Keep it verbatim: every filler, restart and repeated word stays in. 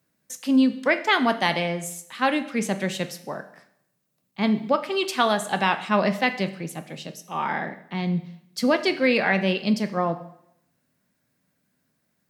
Can you break down what that is? How do preceptorships work? And what can you tell us about how effective preceptorships are? And to what degree are they integral?